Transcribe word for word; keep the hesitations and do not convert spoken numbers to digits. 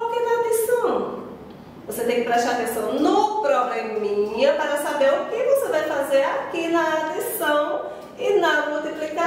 Por que dá atenção? Você tem que prestar atenção no probleminha para saber o que você vai fazer aqui na adição e na multiplicação.